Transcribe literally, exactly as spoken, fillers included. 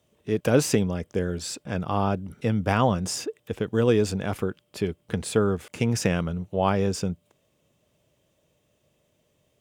It does seem like there's an odd imbalance. If it really is an effort to conserve king salmon, why isn't